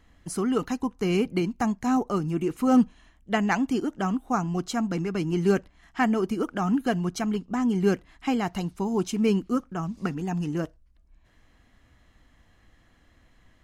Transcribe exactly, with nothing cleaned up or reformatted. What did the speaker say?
Số lượng khách quốc tế đến tăng cao ở nhiều địa phương. Đà Nẵng thì ước đón khoảng một trăm bảy mươi bảy nghìn lượt, Hà Nội thì ước đón gần một trăm lẻ ba nghìn lượt, hay là thành phố Hồ Chí Minh ước đón bảy mươi lăm nghìn lượt.